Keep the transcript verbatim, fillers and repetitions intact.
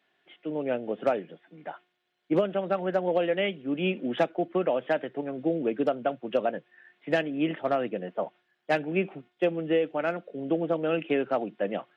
시도 논의한 것으로 알려졌습니다. 이번 정상회담과 관련해 유리 우샤코프 러시아 대통령궁 외교담당 보좌관은 지난 이 일 전화회견에서 양국이 국제 문제에 관한 공동성명을 계획하고 있다며